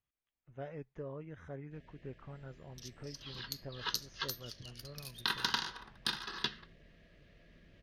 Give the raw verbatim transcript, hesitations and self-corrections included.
و ادعای خرید کودکان از آمریکای جنوبی توسط ثروتمندان آمریکایی